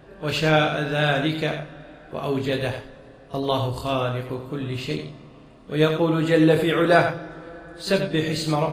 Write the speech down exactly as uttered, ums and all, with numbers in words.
وشاء ذلك وأوجده. الله خالق كل شيء. ويقول جل في علاه: سبح اسم ربك